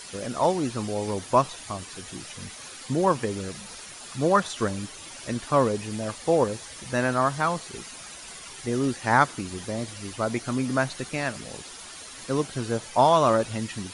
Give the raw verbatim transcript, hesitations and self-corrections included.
faster, and always a more robust constitution, more vigor, more strength, and courage in their forests than in our houses. They lose half these advantages by becoming domestic animals. It looks as if all our attention is